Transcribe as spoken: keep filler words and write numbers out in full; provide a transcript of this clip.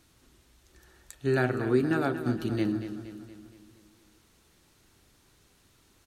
La ruïna del continent.